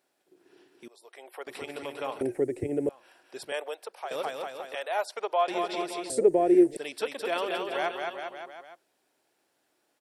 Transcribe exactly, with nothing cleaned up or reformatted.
He was looking for the kingdom of God. For the kingdom of This man went to Pilate, Pilate, Pilate and asked for the body of Jesus. For the body of Then he took it down and wrapped it.